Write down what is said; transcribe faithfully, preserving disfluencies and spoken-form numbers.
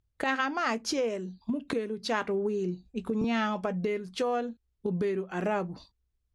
Kaka me acel mukelu cato wil i kunyango pa del col obedo arabu.